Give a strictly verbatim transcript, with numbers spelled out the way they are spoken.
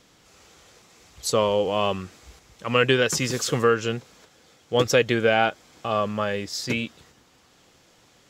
So um, I'm going to do that C six conversion. Once I do that, uh, my seat